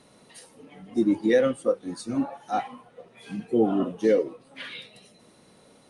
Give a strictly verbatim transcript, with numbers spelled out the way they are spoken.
Dirigieron su atención a Goguryeo.